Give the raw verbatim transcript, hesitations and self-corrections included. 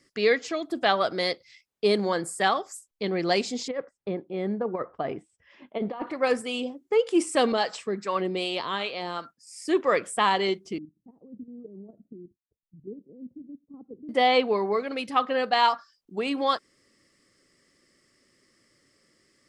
spiritual development in oneself, in relationships, and in the workplace. And Doctor Rosie, thank you so much for joining me. I am super excited to chat with you and want to dig into this topic today, where we're going to be talking about we want